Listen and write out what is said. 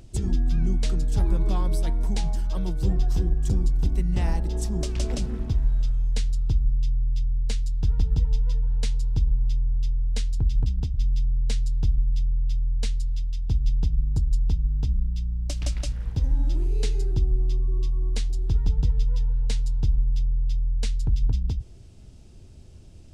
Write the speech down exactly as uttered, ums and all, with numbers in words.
Duke Nukem, dropping bombs like Putin. I'm a rude crew dude with an attitude.